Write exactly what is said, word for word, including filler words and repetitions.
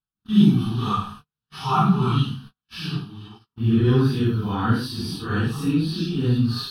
病毒的传播力是无忧。The ability of the virus to spread seems to be getting